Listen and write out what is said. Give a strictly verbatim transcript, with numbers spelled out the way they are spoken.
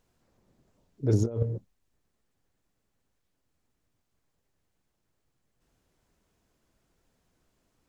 بالظبط.